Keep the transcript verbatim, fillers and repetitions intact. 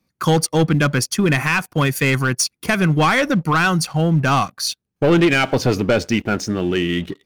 Colts opened up as two and a half point favorites. Kevin, why are the Browns home dogs? Well, Indianapolis has the best defense in the league,